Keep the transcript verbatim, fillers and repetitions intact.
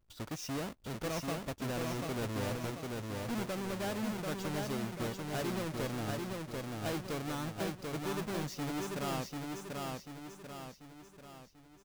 che sia, e però fa patinare molto l'errore, molto l'errore. Quindi quando magari, faccio un esempio, arriva un tornado, arriva un tornado, hai il tornado, hai il tornado, e poi dopo un sinistra, sinistra, sinistra, sinistra, sinistra.